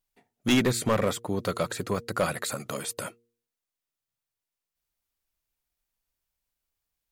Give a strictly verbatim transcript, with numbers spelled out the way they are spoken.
viides marraskuuta kaksituhattakahdeksantoista.